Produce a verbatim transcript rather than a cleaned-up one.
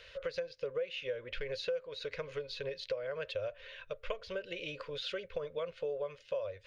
represents the ratio between a circle's circumference and its diameter, approximately equals three point one four one five.